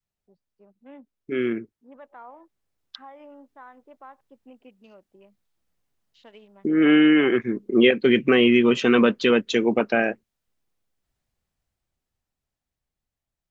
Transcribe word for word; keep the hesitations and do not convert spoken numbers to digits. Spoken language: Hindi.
पूछती हूँ। हम्म हम्म। ये बताओ, हर इंसान के पास कितनी किडनी होती है शरीर में? हम्म ये तो कितना इजी क्वेश्चन है, बच्चे बच्चे को पता है।